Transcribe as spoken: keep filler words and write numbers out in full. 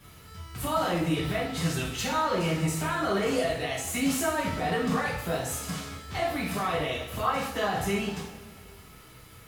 Follow the adventures of Charlie and his family at their seaside bed and breakfast. Every Friday at five thirty